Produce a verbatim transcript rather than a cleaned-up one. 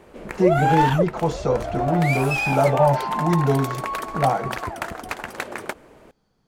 Intégrer Microsoft Windows sous la branche Windows Live.